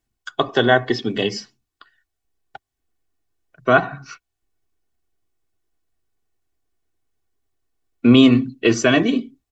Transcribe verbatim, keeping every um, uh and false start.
اكتر لاعب كسب الجايزه. فمين السنه دي؟